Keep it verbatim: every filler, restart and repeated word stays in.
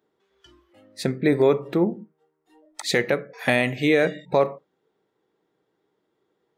Simply go to setup, and here for